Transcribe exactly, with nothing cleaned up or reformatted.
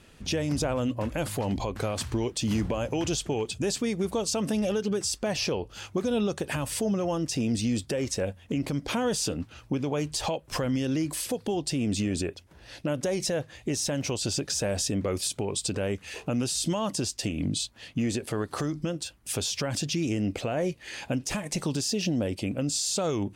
James Allen on F one podcast, brought to you by Autosport. This week we've got something a little bit special. We're going to look at how Formula One teams use data in comparison with the way top Premier League football teams use it. Now, data is central to success in both sports today, and the smartest teams use it for recruitment, for strategy in play, and tactical decision making, and so